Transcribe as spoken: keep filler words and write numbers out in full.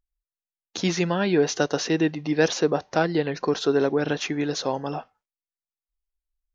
Kismaayo è stata sede di diverse battaglie nel corso della guerra civile somala.